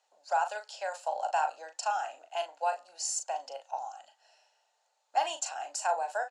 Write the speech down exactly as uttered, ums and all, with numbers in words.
rather careful about your time and what you spend it on. Many times, however,